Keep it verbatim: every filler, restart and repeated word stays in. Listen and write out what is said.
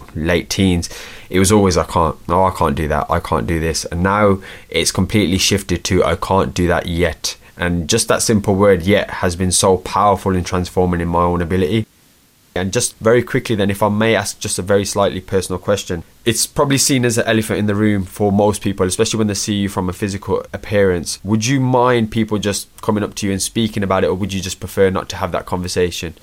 late teens, it was always I can't, no I can't do that, I can't do this. And now it's completely shifted to I can't do that yet. And just that simple word yet has been so powerful in transforming in my own ability. And just very quickly then, if I may ask just a very slightly personal question. It's probably seen as an elephant in the room for most people, especially when they see you from a physical appearance. Would you mind people just coming up to you and speaking about it, or would you just prefer not to have that conversation?